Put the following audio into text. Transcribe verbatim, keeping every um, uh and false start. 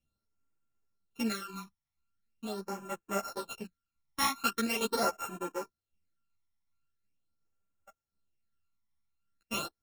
नहीं नहीं करना कुछ हाँ तो मेरे को ऑप्शन दे दो